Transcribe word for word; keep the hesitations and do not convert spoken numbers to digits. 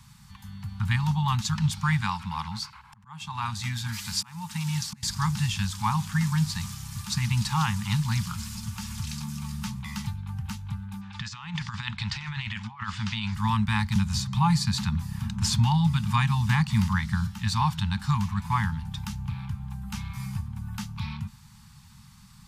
Available on certain spray valve models, the brush allows users to simultaneously scrub dishes while pre-rinsing, saving time and labor. Designed to prevent contaminated water from being drawn back into the supply system, the small but vital vacuum breaker is often a code requirement.